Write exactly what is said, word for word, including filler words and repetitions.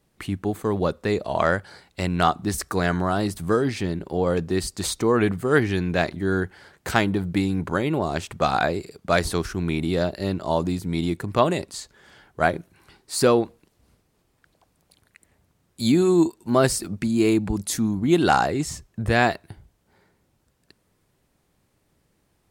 people for what they are and not this glamorized version or this distorted version that you're kind of being brainwashed by by social media and all these media components, right? So you must be able to realize that